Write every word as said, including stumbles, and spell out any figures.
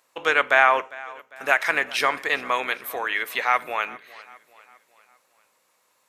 a little bit about that kind of jump in moment for you, if you have one.